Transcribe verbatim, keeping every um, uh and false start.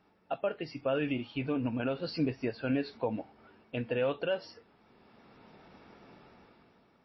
Ha participado y dirigido numerosas investigaciones como, entre otras,